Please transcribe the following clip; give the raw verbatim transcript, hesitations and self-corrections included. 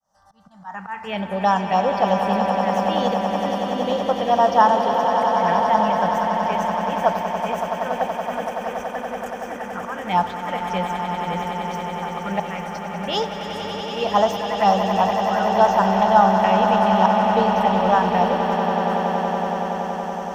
వీటిని బరబాటి అని కూడా అంటారు. చాలా సింపుల్ రెసిపీ. ఇది మీరు కొత్తగా నా ఛానల్ చూస్తున్నారు, నా ఛానల్ని సబ్స్క్రైబ్ చేసుకోండి. సబ్స్క్రైబ్ చేసుకున్న తర్వాత పక్కన ఆప్షన్ సెలెక్ట్ చేసుకోండి. తప్పకుండా లైక్ చేయండి. ఈ అలసందకాయలు పొడవుగా సన్నగా ఉంటాయి. వీటిని లాంగ్ బీన్స్ అని కూడా అంటారు.